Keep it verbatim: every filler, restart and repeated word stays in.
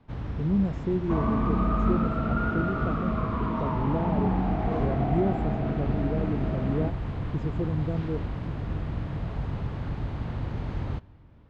en una serie de composiciones absolutamente espectaculares, grandiosas en cantidad y en calidad, que se fueron dando